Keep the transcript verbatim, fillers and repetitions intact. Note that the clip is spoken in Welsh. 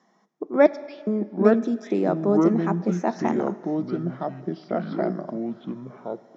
Rydyn ni'n mynd i drio bod yn hapus â heno.